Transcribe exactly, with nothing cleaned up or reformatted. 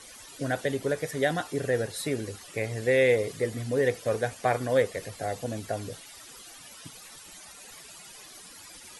una película que se llama Irreversible, que es de, del mismo director Gaspar Noé que te estaba comentando.